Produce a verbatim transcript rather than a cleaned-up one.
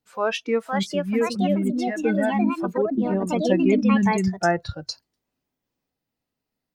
Vorsteher von Zivil- und Militärbehörden verboten ihren Untergebenen den Beitritt.